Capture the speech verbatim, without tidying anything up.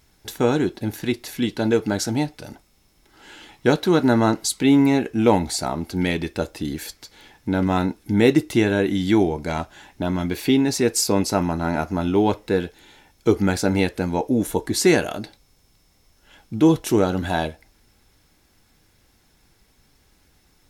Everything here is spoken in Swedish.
förut, en fritt flytande uppmärksamheten. Jag tror att när man springer långsamt, meditativt, när man mediterar i yoga, när man befinner sig i ett sådant sammanhang att man låter uppmärksamheten vara ofokuserad, då tror jag de här